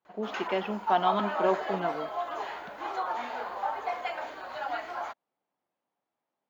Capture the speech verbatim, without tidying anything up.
Acústica és un fenomen prou conegut.